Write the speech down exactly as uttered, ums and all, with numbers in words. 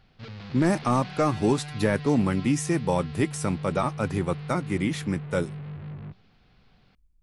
मैं आपका होस्ट जैतो मंडी से बौद्धिक संपदा अधिवक्ता गिरीश मित्तल।